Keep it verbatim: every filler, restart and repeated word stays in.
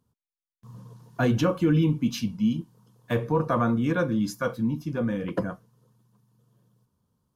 Ai Giochi olimpici di è portabandiera degli Stati Uniti d'America.